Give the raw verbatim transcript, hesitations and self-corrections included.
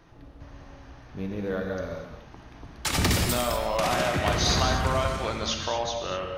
Me neither, I got a... No, I have my sniper rifle and this crossbow.